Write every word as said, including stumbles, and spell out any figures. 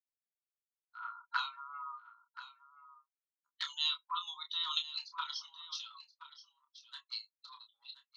আর এমনি পুরো মুভিটাই অনেক ইন্সপিরেশন ছিল।